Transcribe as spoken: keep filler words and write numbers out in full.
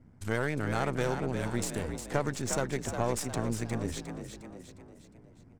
Vary and are not available in every state. Coverage is subject to policy terms and conditions.